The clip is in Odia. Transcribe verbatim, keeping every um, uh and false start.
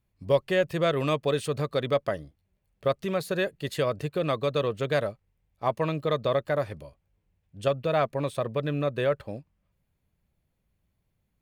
ବକେୟା ଥିବା ଋଣ ପରିଶୋଧ କରିବା ପାଇଁ ପ୍ରତି ମାସରେ କିଛି ଅଧିକ ନଗଦ ରୋଜଗାର ଆପଣଙ୍କର ଦରକାର ହେବ, ଯଦ୍ୱାରା ଆପଣ ସର୍ବନିମ୍ନ ଦେୟଠୁଁ